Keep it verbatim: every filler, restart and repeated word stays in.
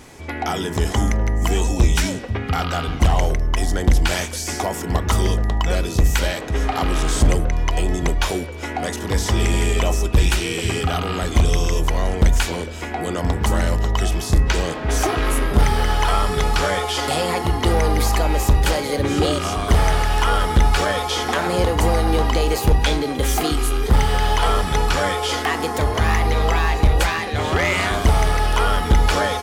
I live in Hoopville, who are you? I got a dog, his name is Max. He cough in my cup, that is a fact. I was in snow, ain't need no coke. Max put that sled off with they head. I don't like love, I don't like fun. When I'm around, Christmas is done. I'm the Grinch. Hey, how you doing? You scum, it's a pleasure to meet. I'm the Grinch. I'm here to ruin your day, this will end in defeat. I'm the Grinch. I get the